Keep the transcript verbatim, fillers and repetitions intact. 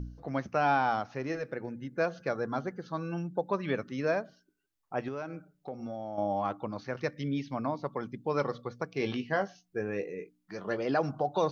como esta serie de preguntitas que además de que son un poco divertidas, ayudan como a conocerte a ti mismo, ¿no? O sea, por el tipo de respuesta que elijas, te de- que revela un poco